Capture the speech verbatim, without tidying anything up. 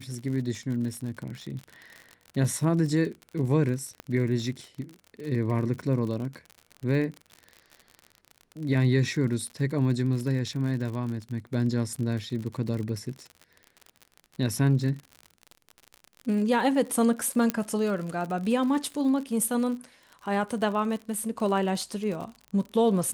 gibi düşünülmesine karşıyım. Ya sadece varız biyolojik e, varlıklar olarak ve yani yaşıyoruz. Tek amacımız da yaşamaya devam etmek. Bence aslında her şey bu kadar basit. Ya sence? Hmm, Ya evet, sana kısmen katılıyorum galiba. Bir amaç bulmak insanın hayata devam etmesini kolaylaştırıyor. Mutlu olmasını